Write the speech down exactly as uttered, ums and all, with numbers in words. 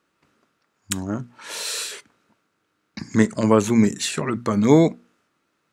Voilà. Mais on va zoomer sur le panneau.